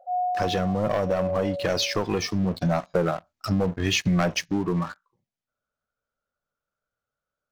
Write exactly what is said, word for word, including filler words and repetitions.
تجمع آدم‌هایی که از شغلشون متنفرن اما بهش مجبور و محکوم.